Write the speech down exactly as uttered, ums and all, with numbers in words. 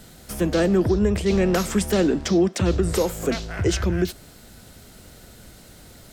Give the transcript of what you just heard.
Denn deine Runden klingen nach Freestyle total besoffen. Ich komm mit